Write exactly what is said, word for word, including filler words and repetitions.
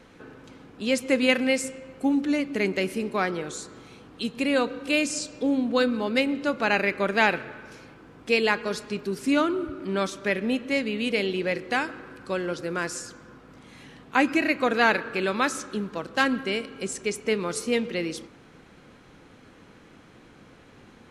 Y este viernes cumple treinta y cinco años. Y creo que es un buen momento para recordar que la Constitución nos permite vivir en libertad con los demás. Hay que recordar que lo más importante es que estemos siempre dispuestos